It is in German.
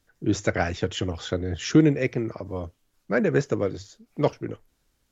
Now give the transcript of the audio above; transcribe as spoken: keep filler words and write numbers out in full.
Österreich hat schon noch seine schönen Ecken, aber nein, der Westerwald ist noch schöner.